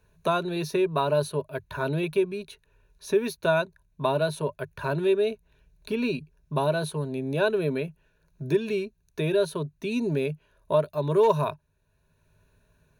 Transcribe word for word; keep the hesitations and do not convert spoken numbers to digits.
सत्तानवे से बारह सौ अट्ठानवे के बीच, सिविस्तान बारह सौ अट्ठानवे में, किली बारह सौ निन्यानवे में, दिल्ली तेरह सौ तीन में और अमरोहा